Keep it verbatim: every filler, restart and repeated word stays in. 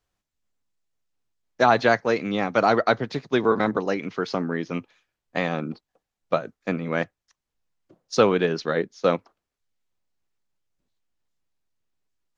Yeah, Jack Layton, yeah, but I I particularly remember Layton for some reason, and but anyway, so it is, right? So